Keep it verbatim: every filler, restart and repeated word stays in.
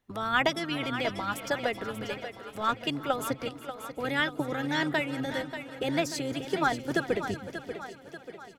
വാടക വീടിന്റെ master ബെഡ്റൂമിലെ walk-in ക്ലോസറ്റിൽ ഒരാൾക്ക് ഉറങ്ങാൻ കഴിയുന്നത് എന്നെ ശരിക്കും അത്ഭുതപ്പെടുത്തി.